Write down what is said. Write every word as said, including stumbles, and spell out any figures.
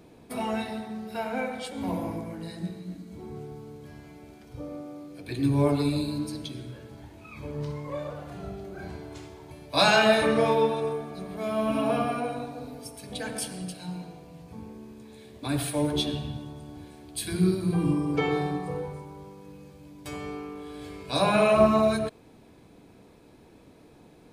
Early morning, up in New Orleans and June, I rode across to Jacksontown, my fortune to win. Ah,